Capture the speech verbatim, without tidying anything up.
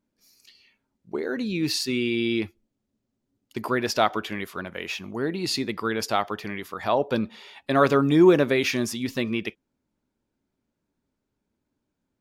Where do you see the greatest opportunity for innovation? Where do you see the greatest opportunity for help? And, and are there new innovations that you think need to